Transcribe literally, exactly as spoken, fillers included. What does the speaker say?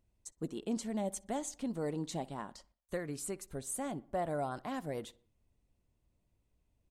with the Internet's best converting checkout. thirty-six percent better on average